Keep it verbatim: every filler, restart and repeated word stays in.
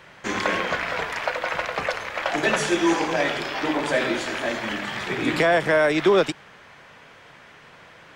De wensen doorkomtijd is vijf minuten. Je krijgt hierdoor dat